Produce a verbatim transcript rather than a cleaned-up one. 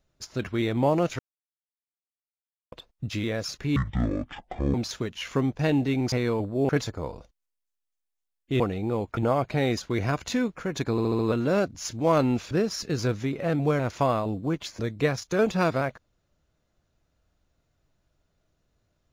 that we are monitoring. G S P dot switch from pending hail war critical. Warning or in our case we have two critical alerts. One, this is a VMware file which the guests don't have access